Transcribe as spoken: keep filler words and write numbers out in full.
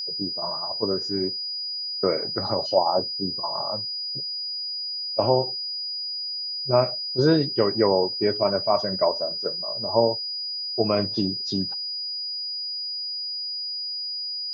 的地方啊，或者是对就很滑的地方啊。然后那不是有有别团的发生高山症嘛，然后我们几几